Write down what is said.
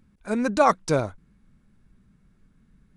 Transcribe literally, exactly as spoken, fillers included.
And the doctor.